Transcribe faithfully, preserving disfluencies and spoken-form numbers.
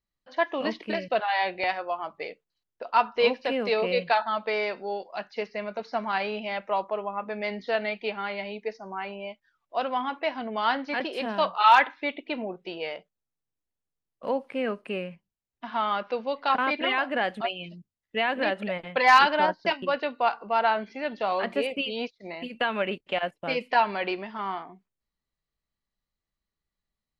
अच्छा tourist okay. Place बनाया गया है वहां पे। तो आप देख ओके सकते हो ओके। कि कहाँ पे वो अच्छे से मतलब समाई है, प्रॉपर वहां पे मेंशन है कि हाँ यहीं पे समाई है। और वहां पे हनुमान जी की अच्छा। एक सौ आठ फीट की मूर्ति है। Okay okay. हाँ तो वो कहाँ, काफी ना प्रयागराज में ही है? अच्छा। नहीं प्रयागराज प्र- में है एक सौ प्रयागराज से अस्सी अब की वो जब वा- वाराणसी जब अच्छा, जाओगे सी बीच में, सीतामढ़ी के आसपास। सीतामढ़ी में हाँ।